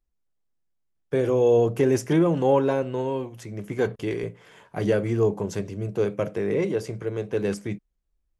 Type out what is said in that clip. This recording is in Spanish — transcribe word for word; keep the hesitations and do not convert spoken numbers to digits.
Pero que le escriba un hola no significa que haya habido consentimiento de parte de ella, simplemente le ha escrito